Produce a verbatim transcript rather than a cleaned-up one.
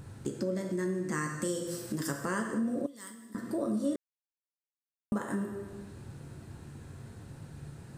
Di tulad ng dati na kapag umuulan, ako ang hirap ba ang